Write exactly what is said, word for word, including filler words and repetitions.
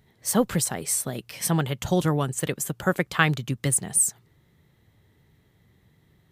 So precise, like someone had told her once that it was the perfect time to do business.